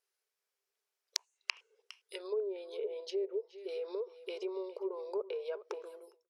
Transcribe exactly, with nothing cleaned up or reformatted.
Emmunyeenye enjeru emu eri mu nkulungo eya bbululu.